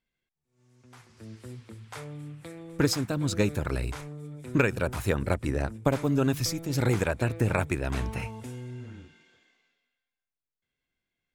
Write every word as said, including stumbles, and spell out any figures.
Presentamos Gatorade. Rehidratación rápida para cuando necesites rehidratarte rápidamente.